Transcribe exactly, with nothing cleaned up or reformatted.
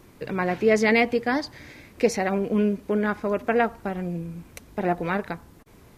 malalties genètiques, que serà un, un punt a favor per la, per, per la comarca.